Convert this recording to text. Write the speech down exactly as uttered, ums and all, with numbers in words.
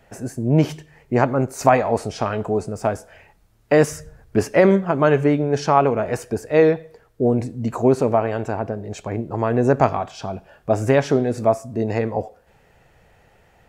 Es ist nicht, hier hat man zwei Außenschalengrößen, das heißt S bis M hat meinetwegen eine Schale oder S bis L und die größere Variante hat dann entsprechend nochmal eine separate Schale. Was sehr schön ist, was den Helm auch